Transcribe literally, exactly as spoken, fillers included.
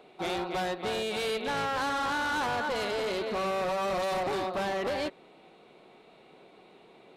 कि मदीना देखो पड़े